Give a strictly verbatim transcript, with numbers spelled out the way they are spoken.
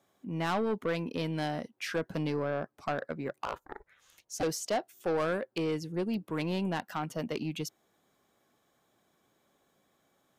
Now we'll bring in the Tripreneur part of your offer. So step four is really bringing that content that you just